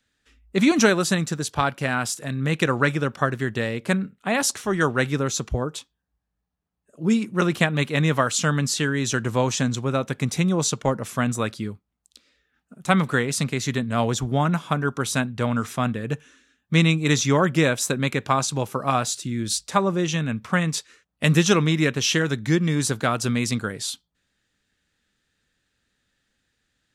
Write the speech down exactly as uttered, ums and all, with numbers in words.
If you enjoy listening to this podcast and make it a regular part of your day, can I ask for your regular support? We really can't make any of our sermon series or devotions without the continual support of friends like you. Time of Grace, in case you didn't know, is one hundred percent donor-funded, meaning it is your gifts that make it possible for us to use television and print and digital media to share the good news of God's amazing grace.